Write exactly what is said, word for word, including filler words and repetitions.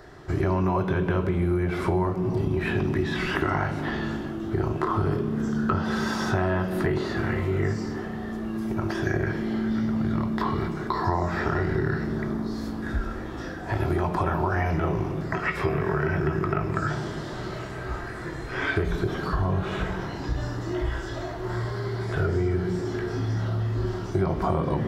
If you don't know what that W is for, then you shouldn't be subscribed. We're gonna put a sad face right here. You know what I'm saying? We're gonna put a cross right here. And then we're gonna put a random, let's put a random number. Fix this cross. W. We're gonna put a